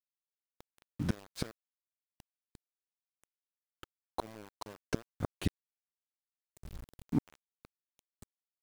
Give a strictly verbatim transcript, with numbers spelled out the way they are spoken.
como corta aquí